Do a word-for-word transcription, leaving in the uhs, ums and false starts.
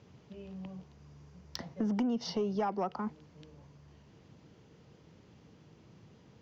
сгнившее яблоко